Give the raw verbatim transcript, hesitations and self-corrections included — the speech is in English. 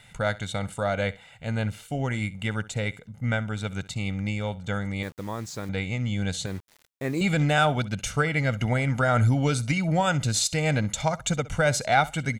practice on Friday, and then forty, give or take, members of the team kneeled during the anthem on Sunday in unison. And even now, with the trading of Dwayne Brown, who was the one to stand and talk to the press after the